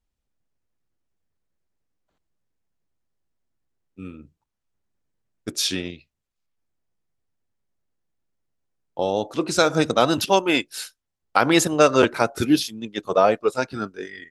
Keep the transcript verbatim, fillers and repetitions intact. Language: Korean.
음, 그치. 어, 그렇게 생각하니까 나는 처음에 남의 생각을 다 들을 수 있는 게 더 나을 거라 생각했는데,